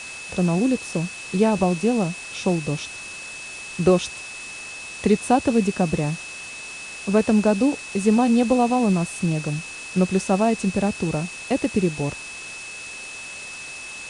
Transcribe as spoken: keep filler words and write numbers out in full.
Утро на улицу, я обалдела, шел дождь. Дождь. тридцатого декабря. В этом году зима не баловала нас снегом, но плюсовая температура – это перебор.